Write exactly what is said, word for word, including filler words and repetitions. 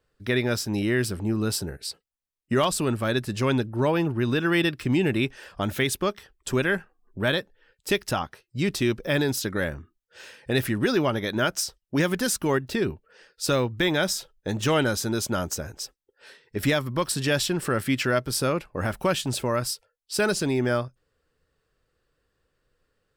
getting us in the ears of new listeners. You're also invited to join the growing Reliterated community on Facebook, Twitter, Reddit, TikTok, YouTube, and Instagram. And if you really want to get nuts, we have a Discord too. So Bing us and join us in this nonsense. If you have a book suggestion for a future episode or have questions for us, send us an email